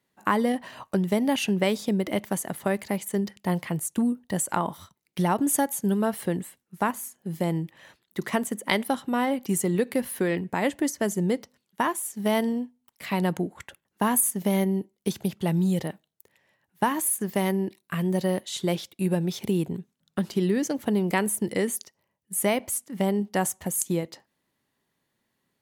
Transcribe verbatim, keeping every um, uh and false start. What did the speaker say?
alle und wenn da schon welche mit etwas erfolgreich sind, dann kannst du das auch. Glaubenssatz Nummer fünf. Was, wenn? Du kannst jetzt einfach mal diese Lücke füllen, beispielsweise mit, was, wenn keiner bucht? Was, wenn ich mich blamiere? Was, wenn andere schlecht über mich reden? Und die Lösung von dem Ganzen ist, selbst wenn das passiert,